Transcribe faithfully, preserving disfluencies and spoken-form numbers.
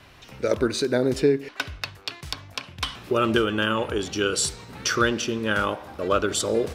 the upper to sit down into. What I'm doing now is just trenching out the leather sole.